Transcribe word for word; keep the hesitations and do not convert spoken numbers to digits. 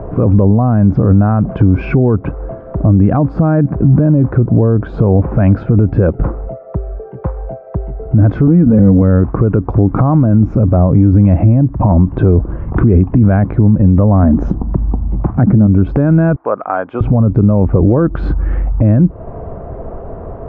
of the lines are not too short on the outside, then it could work, so thanks for the tip. Naturally, there were critical comments about using a hand pump to create the vacuum in the lines. I can understand that, but I just wanted to know if it works, and